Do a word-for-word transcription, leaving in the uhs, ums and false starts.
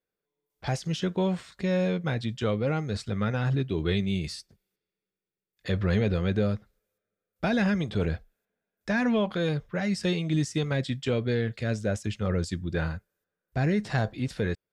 پس میشه گفت که مجید جابر هم مثل من اهل دبی نیست. ابراهیم ادامه داد: بله همینطوره. در واقع رئیسای انگلیسی مجید جابر که از دستش ناراضی بودن برای تبعید فرستادن